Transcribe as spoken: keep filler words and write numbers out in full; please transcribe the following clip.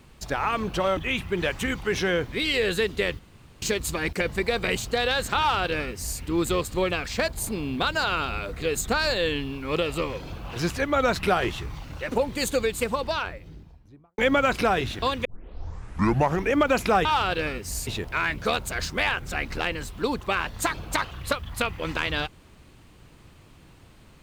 Der Abenteuer und ich bin der typische... Wir sind der zweiköpfige Wächter des Hades. Du suchst wohl nach Schätzen, Mana, Kristallen oder so. Es ist immer das Gleiche. Der Punkt ist, du willst hier vorbei. Sie machen immer das Gleiche. Und wir machen immer das Gleiche. Hades. Ein kurzer Schmerz, ein kleines Blutbad. Zack, zack, zup, zup und deine...